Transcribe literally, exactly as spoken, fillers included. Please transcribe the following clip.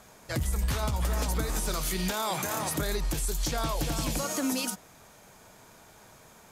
Jak jsem král, sprejte se na finál, sprejte se čau. Život mi